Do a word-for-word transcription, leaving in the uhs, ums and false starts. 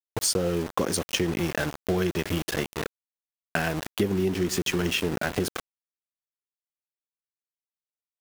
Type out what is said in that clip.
also got his opportunity, and boy did he take it. And given the injury situation and his